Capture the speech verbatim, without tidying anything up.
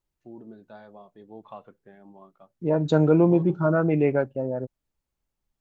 Food मिलता है वहाँ पे, वो खा सकते हैं हम वहाँ का। यार जंगलों में भी खाना मिलेगा क्या यार?